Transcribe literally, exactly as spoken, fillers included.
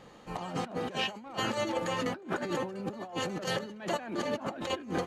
Yaşamak, kıyı boynunun altında sürünmekten daha üstündür.